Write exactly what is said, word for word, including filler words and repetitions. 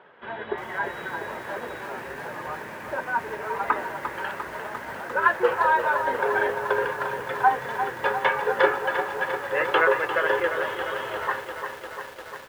एक मिनट में